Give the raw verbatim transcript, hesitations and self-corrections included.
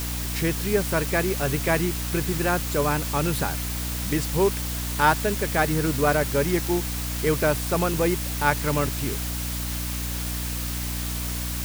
क्षेत्रीय सरकारी अधिकारी पृथ्वीराज चौहान अनुसार विस्फोट आतङ्ककारीहरूद्वारा गरिएको एउटा समन्वयित आक्रमण थियो।